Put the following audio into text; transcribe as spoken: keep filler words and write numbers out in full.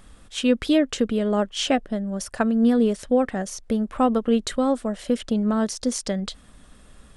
She appeared to be a large ship and was coming nearly athwart us, being probably twelve or fifteen miles distant.